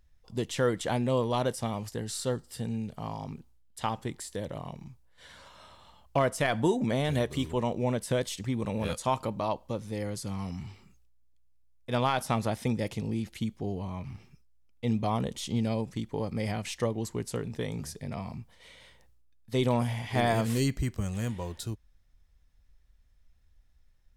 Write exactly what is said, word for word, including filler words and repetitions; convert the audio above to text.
the church, I know a lot of times there's certain um, topics that um, are taboo, man, taboo. that people don't want to touch, that people don't want to yep. talk about. But there's, um, and a lot of times I think that can leave people um, in bondage. You know, people may have struggles with certain things, and um, they don't have. They leave people in limbo too.